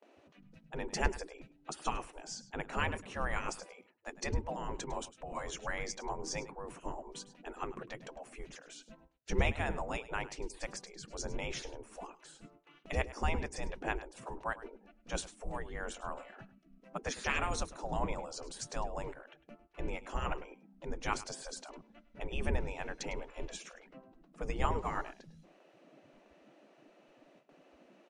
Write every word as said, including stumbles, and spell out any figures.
An intensity, a softness, and a kind of curiosity that didn't belong to most boys raised among zinc roof homes and unpredictable futures. Jamaica in the late nineteen sixties was a nation in flux. It had claimed its independence from Britain just four years earlier. But the shadows of colonialism still lingered, in the economy, in the justice system, and even in the entertainment industry. For the young Garnet,